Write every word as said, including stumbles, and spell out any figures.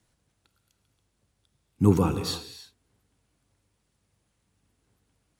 Novalis.